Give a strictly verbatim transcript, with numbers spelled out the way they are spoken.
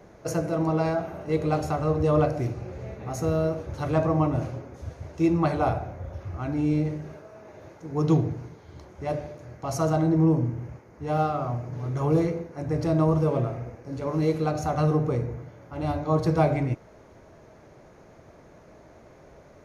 असेल तर मला एक लाख साठ हजार द्यावं लागतील असं ठरल्याप्रमाणे तीन महिला आणि वधू या पाच सहा जणांनी मिळून या ढवळे आणि त्यांच्या नवरदेवाला त्यांच्याकडून एक लाख साठ हजार रुपये आणि अंगावरचे दागिने